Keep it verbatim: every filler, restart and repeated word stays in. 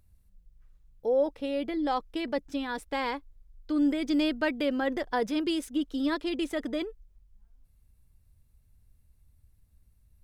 ओह् खेढ लौह्के बच्चें आस्तै ऐ। तुं'दे जनेह् बड्डे मर्द अजें बी इसगी कि'यां खेढी सकदे न?